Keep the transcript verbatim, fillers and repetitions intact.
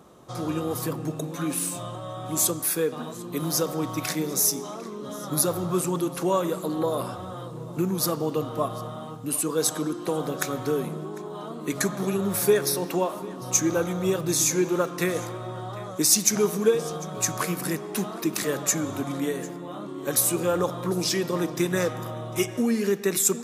Nous pourrions en faire beaucoup plus. Nous sommes faibles et nous avons été créés ainsi. Nous avons besoin de toi, Ya Allah. Ne nous abandonne pas, ne serait-ce que le temps d'un clin d'œil. Et que pourrions-nous faire sans toi? Tu es la lumière des cieux et de la terre. Et si tu le voulais, tu priverais toutes tes créatures de lumière. Elles seraient alors plongées dans les ténèbres. Et où iraient-elles se